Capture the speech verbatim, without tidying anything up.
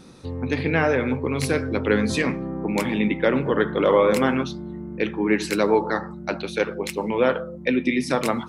Antes que nada debemos conocer la prevención, como es el indicar un correcto lavado de manos, el cubrirse la boca al toser o estornudar, el utilizar la mascarilla.